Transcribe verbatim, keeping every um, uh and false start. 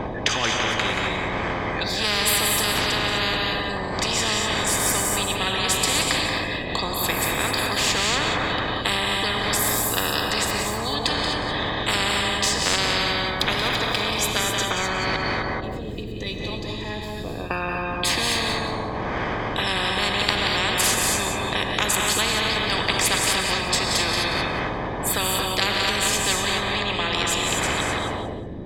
type of gaming. Yes, yeah, so the, the design is so minimalistic, consistent for sure, and there was uh, this mood, and uh, I love the games that are, even if they don't have uh, too uh, many elements, so uh, as a player you know exactly what to do. So that is the real minimalism.